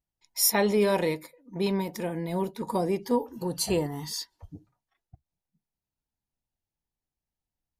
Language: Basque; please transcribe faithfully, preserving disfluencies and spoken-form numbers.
Zaldi horrek bi metro neurtuko ditu gutxienez.